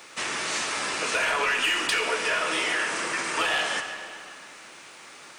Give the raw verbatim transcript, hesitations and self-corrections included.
What the hell are you doing down here? Well,